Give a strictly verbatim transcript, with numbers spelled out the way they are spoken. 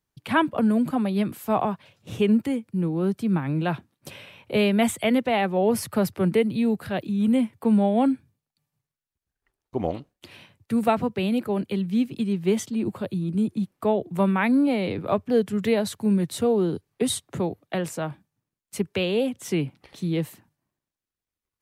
i kamp, og nogen kommer hjem for at hente noget, de mangler. Øh, Mads Anneberg er vores korrespondent i Ukraine. Godmorgen. Godmorgen. Du var på banegården Lviv i det vestlige Ukraine i går. Hvor mange øh, oplevede du der skulle med toget østpå, altså tilbage til Kiev?